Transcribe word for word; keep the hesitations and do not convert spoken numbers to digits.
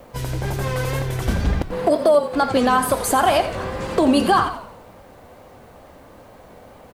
Utot na pinasok sa rep, tumiga.